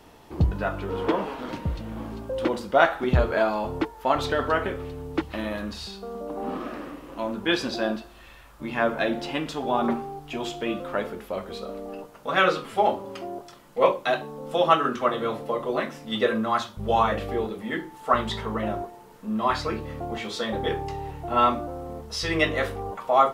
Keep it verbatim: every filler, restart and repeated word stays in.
adapter as well. Towards the back we have our finder scope bracket, and on the business end we have a ten to one dual speed Crayford focuser. Well, how does it perform? Well, at four hundred twenty millimeter focal length you get a nice wide field of view, frames Carina nicely, which you'll see in a bit. Um, sitting at f five